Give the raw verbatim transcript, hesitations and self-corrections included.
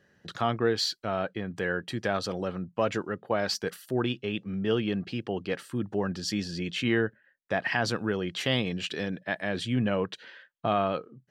Congress uh, in their two thousand eleven budget request that forty-eight million people get foodborne diseases each year. That hasn't really changed. And as you note, uh,